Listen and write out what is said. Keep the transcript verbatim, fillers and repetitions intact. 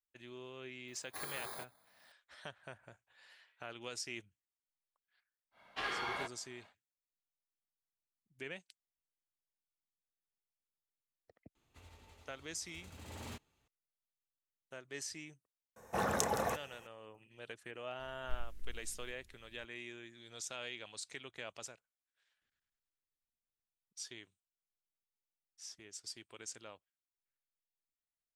ayudo y sáqueme de acá. Algo así. Solo que eso sí. Dime, tal vez sí, tal vez sí. No, no, no, me refiero a pues, la historia de que uno ya ha leído y uno sabe, digamos, qué es lo que va a pasar. Sí, sí, eso sí, por ese lado.